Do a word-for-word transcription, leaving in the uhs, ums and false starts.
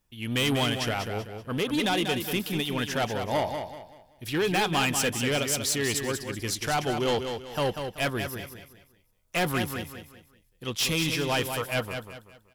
you may you want to travel, travel, or maybe, or maybe you're not, not even thinking, thinking that you want to travel, travel at all. If you're in that mindset, then you got some serious work to do, because travel will help everything. Everything. It'll change your life forever.